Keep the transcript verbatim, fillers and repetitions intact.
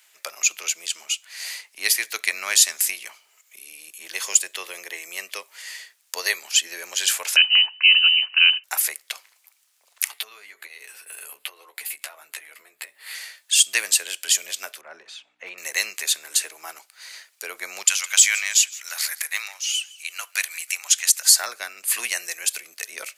para nosotros mismos. Y es cierto que no es sencillo, y, y lejos de todo engreimiento, podemos y debemos esforzarnos en afecto. Todo ello que, todo lo que citaba anteriormente, deben ser expresiones naturales e inherentes en el ser humano, pero que en muchas ocasiones las retenemos y no permitimos que éstas salgan, fluyan de nuestro interior.